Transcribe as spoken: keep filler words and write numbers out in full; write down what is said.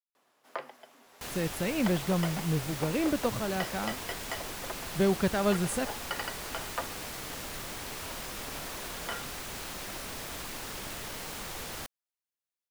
צאצאים, ויש גם מבוגרים בתוך הלהקה, והוא כתב על זה ספר.